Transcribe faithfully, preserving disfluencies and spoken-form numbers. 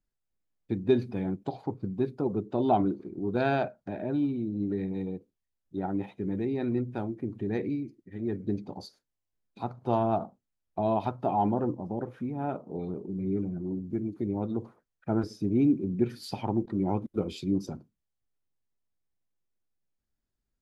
في الدلتا، يعني بتحفر في الدلتا وبتطلع من، وده اقل يعني احتماليه ان انت ممكن تلاقي هي الدلتا اصلا. حتى اه حتى اعمار الابار فيها آه، قليله، يعني البير ممكن يقعد له خمس سنين، البير في الصحراء ممكن يقعد له عشرين سنه.